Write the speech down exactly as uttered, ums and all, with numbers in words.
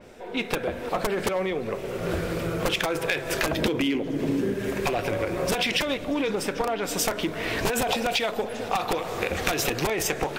I tebe. A kaže, Firaun je umro. Hoće kazati, et, kad bi to bilo. Allah te ne gleda. Znači čovjek uredno se ponaša sa svakim. Ne znači, znači ako, ako pazite, dvoje se